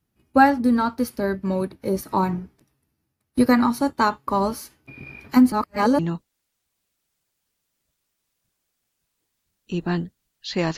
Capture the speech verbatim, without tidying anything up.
while Do Not Disturb mode is on. You can also tap calls and talk. Iván se ha